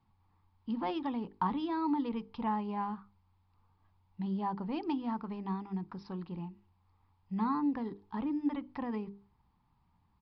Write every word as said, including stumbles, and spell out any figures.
இவைகளை அறியாமல் இருக்கிறாயா? மெய்யாகவே மெய்யாகவே நான் உனக்கு சொல்கிறேன், நாங்கள் அறிந்திருக்கிறதை